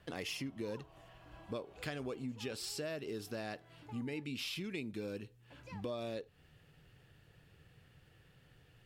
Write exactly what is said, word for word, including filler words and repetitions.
and I shoot good. But kind of what you just said is that you may be shooting good, but